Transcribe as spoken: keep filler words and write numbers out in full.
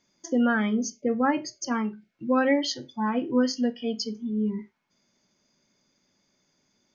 The mines, the White Tank water supply was located here.